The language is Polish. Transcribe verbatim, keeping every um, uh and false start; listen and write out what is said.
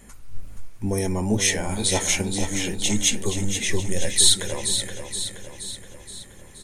Moja mamusia zawsze mówi, że dzieci powinny się ubierać skromnie.